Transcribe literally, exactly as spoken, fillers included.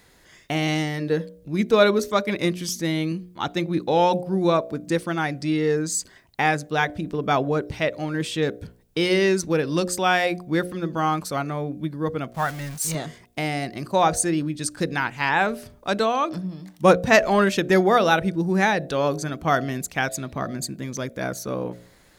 And we thought it was fucking interesting. I think we all grew up with different ideas as Black people about what pet ownership is, what it looks like. We're from the Bronx, so I know we grew up in apartments. Yeah. And in Co-op City, we just could not have a dog. Mm-hmm. But pet ownership, there were a lot of people who had dogs in apartments, cats in apartments, and things like that. So